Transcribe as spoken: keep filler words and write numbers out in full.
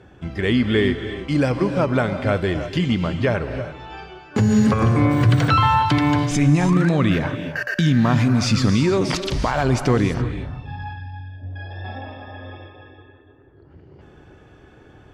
Increíble y la bruja blanca del Kilimanjaro. Señal memoria, imágenes y sonidos para la historia.